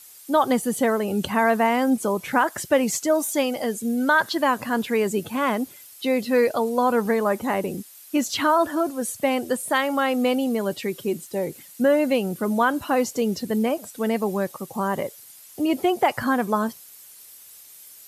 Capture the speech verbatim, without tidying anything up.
Not necessarily in caravans or trucks, but he's still seen as much of our country as he can due to a lot of relocating. His childhood was spent the same way many military kids do, moving from one posting to the next whenever work required it. And you'd think that kind of life